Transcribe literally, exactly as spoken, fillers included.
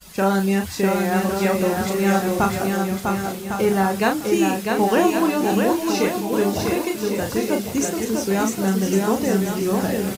שאני שהאנרגיה אלא גם כי מורה אמור להיות דמות שמרוחקת ולתת דיסטנס מסוים מהמריבות האנרגיות האלה.